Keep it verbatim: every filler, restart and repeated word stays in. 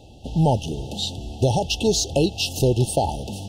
Modules. The Hotchkiss H thirty-five.